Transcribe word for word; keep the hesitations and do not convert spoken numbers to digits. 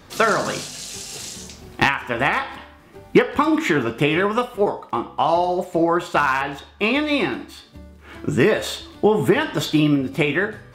thoroughly. After that, you puncture the tater with a fork on all four sides and ends. This will vent the steam in the tater